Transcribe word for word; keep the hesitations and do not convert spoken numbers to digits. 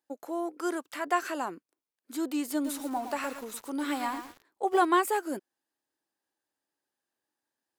न'खौ गोरोबथा दाखालाम। जुदि जों समाव दाहारखौ सुख'नो हाया, अब्ला मा जागोन?